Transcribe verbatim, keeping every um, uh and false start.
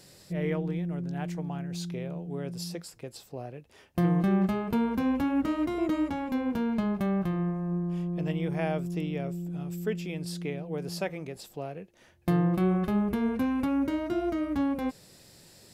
Aeolian, or the natural minor scale, where the sixth gets flatted. And then you have the uh, uh, Phrygian scale, where the second gets flatted.